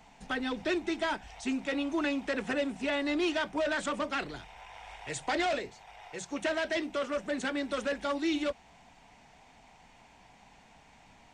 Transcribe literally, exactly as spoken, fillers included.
España auténtica sin que ninguna interferencia enemiga pueda sofocarla. Españoles, escuchad atentos los pensamientos del caudillo.